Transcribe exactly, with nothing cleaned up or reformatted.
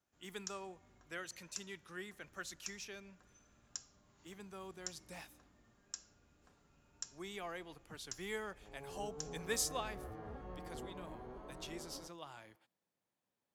Even though there is continued grief and persecution, even though there's death, we are able to persevere and hope in this life because we know that Jesus is alive.